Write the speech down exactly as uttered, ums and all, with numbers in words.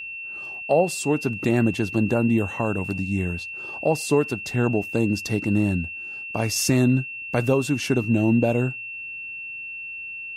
All sorts of damage has been done to your heart over the years, all sorts of terrible things taken in, by sin, by those who should have known better.